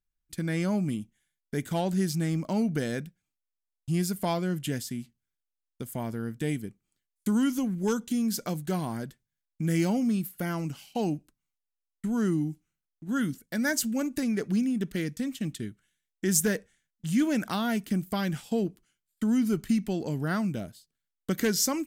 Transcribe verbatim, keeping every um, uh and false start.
to Naomi. They called his name Obed. He is the father of Jesse, the father of David. Through the workings of God, Naomi found hope through Ruth. And that's one thing that we need to pay attention to, is that you and I can find hope through the people around us. Because some